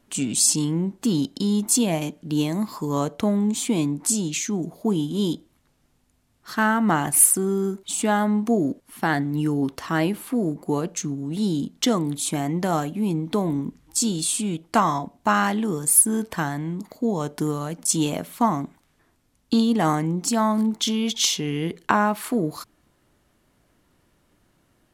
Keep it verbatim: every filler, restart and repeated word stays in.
举行第一届联合通讯技术会议。哈马斯宣布反犹太复国主义政权的运动继续到巴勒斯坦获得解放。伊朗将支持阿富汗。